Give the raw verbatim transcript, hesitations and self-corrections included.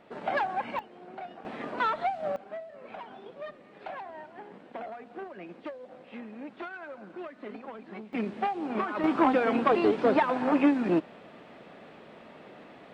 有緣。